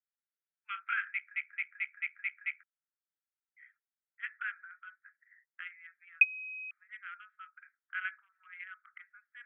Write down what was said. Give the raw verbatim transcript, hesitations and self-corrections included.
Ay, Dios mío, vayan a nosotros, a la comunidad, porque eso es